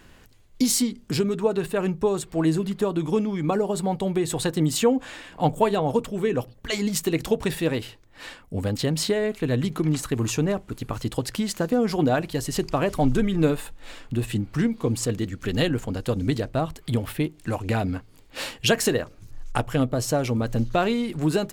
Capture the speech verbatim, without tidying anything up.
Ici, je me dois de faire une pause pour les auditeurs de Grenouille malheureusement tombés sur cette émission en croyant retrouver leur playlist électro préférée. Au vingtième siècle, la Ligue communiste révolutionnaire, petit parti trotskiste, avait un journal qui a cessé de paraître en deux mille neuf. De fines plumes, comme celle d'Edu Plenel, le fondateur de Mediapart, y ont fait leur gamme. J'accélère. Après un passage au Matin de Paris, vous, int-